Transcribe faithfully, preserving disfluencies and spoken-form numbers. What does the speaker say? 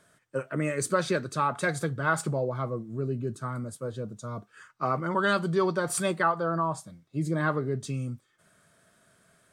I mean, especially at the top. Texas Tech basketball will have a really good time, especially at the top. Um, and we're going to have to deal with that snake out there in Austin. He's going to have a good team.